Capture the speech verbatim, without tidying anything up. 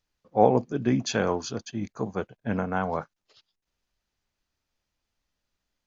All of the details that he covered in an hour.